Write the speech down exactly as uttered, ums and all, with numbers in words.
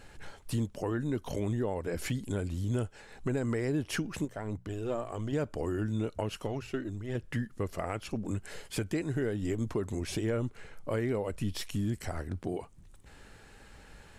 Din brølende kronhjort er fin og ligner, men er malet tusind gange bedre og mere brølende, og skovsøen mere dyb og faretruende, så den hører hjemme på et museum og ikke over dit skide kakkelbord.